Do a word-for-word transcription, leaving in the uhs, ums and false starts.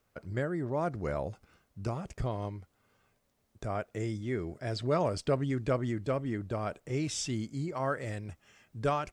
mary rodwell dot com dot a u, as well as w w w dot acern dot